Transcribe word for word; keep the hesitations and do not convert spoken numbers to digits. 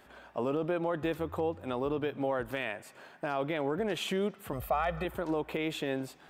a little bit more difficult and a little bit more advanced. Now again, we're gonna shoot from five different locations